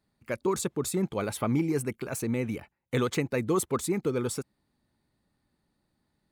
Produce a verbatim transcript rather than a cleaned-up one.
catorce por ciento a las familias de clase media, el ochenta y dos por ciento de los